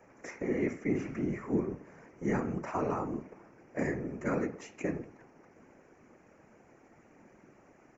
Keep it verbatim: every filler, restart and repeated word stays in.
fish bee hoon, yam talam, and garlic chicken.